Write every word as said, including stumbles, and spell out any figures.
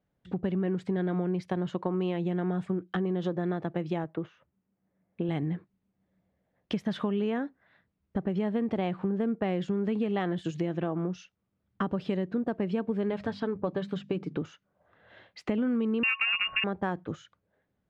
που περιμένουν στην αναμονή στα νοσοκομεία για να μάθουν αν είναι ζωντανά τα παιδιά τους, λένε. Και στα σχολεία τα παιδιά δεν τρέχουν, δεν παίζουν, δεν γελάνε στους διαδρόμους. Αποχαιρετούν τα παιδιά που δεν έφτασαν ποτέ στο σπίτι τους. Στέλνουν μηνύματα τους.